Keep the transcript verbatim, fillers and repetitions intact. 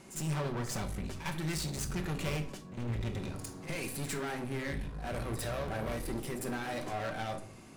See how it works out for you. After this, you just click OK, and you're good to go. Hey, Future Ryan here at a hotel. My wife and kids and I are out